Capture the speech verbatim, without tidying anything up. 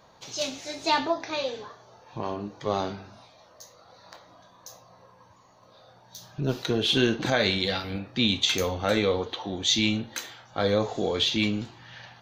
剪指甲不可以吗？黄斑，那个是太阳、地球，还有土星，还有火星。